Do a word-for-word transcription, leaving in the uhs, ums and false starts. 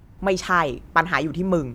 ไม่ใช่ปัญหาอยู่ที่มึง